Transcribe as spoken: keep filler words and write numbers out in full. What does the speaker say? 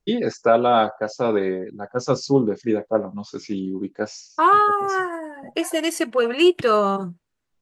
y está la casa de la casa azul de Frida Kahlo. No sé si ubicas esa casa. Ah, es en ese pueblito.